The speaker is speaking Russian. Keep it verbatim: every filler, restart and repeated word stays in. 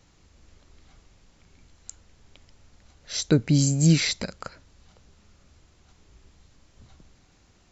что пиздишь так